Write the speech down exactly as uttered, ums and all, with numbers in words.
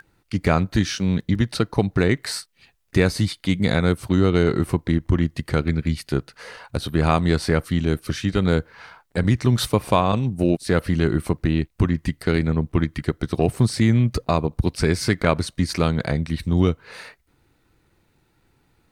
gigantischen Ibiza-Komplex, der sich gegen eine frühere ÖVP-Politikerin richtet. Also wir haben ja sehr viele verschiedene Ermittlungsverfahren, wo sehr viele ÖVP-Politikerinnen und Politiker betroffen sind, aber Prozesse gab es bislang eigentlich nur